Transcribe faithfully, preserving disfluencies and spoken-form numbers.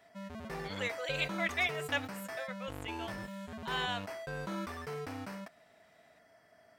Clearly, we're doing this episode real single. Um,